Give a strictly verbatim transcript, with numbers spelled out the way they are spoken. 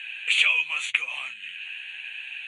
The show must go on.